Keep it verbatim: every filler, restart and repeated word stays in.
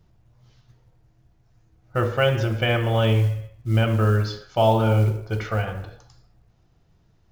Her friends and family members followed the trend.